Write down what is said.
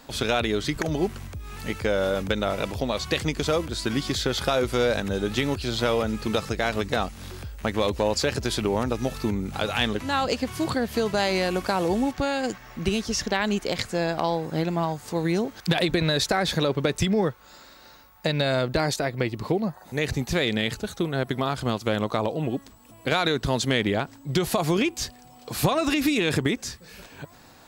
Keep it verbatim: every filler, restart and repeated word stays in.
Of de Radio Ziekenomroep. Ik uh, ben daar begonnen als technicus ook, dus de liedjes uh, schuiven en uh, de jingletjes en zo. En toen dacht ik eigenlijk, ja, maar ik wil ook wel wat zeggen tussendoor. Dat mocht toen uiteindelijk. Nou, ik heb vroeger veel bij uh, lokale omroepen dingetjes gedaan, niet echt uh, al helemaal for real. Ja, ik ben uh, stage gelopen bij Timur. En uh, daar is het eigenlijk een beetje begonnen. negentien tweeënnegentig, toen heb ik me aangemeld bij een lokale omroep. Radio Transmedia, de favoriet van het rivierengebied.